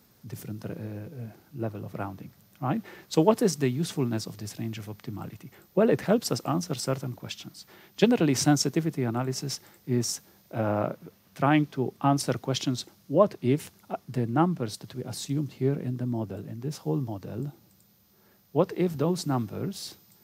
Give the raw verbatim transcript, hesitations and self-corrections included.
different uh, uh, level of rounding, right? So what is the usefulness of this range of optimality? Well, it helps us answer certain questions. Generally, sensitivity analysis is uh, trying to answer questions, what if uh, the numbers that we assumed here in the model, in this whole model, what if those numbers